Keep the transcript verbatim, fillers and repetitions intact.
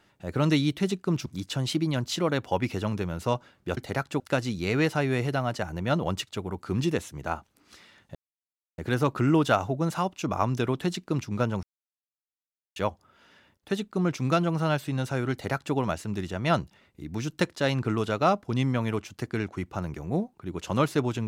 그런데 이 퇴직금 중 이천십이 년 칠월에 법이 개정되면서 몇 대략적까지 예외 사유에 해당하지 않으면 원칙적으로 금지됐습니다. 그래서 근로자 혹은 사업주 마음대로 퇴직금 중간정산이죠. 퇴직금을 중간정산할 수 있는 사유를 대략적으로 말씀드리자면 이 무주택자인 근로자가 본인 명의로 주택을 구입하는 경우, 그리고 전월세 보증